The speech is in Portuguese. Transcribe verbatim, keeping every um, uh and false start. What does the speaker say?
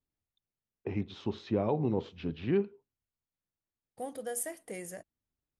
rede social no nosso dia a dia? Com toda certeza.